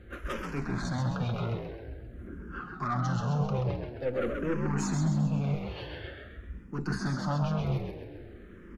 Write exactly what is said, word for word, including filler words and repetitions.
They could sing people, but I'm just hoping that with a bit more season here, with the six hundred,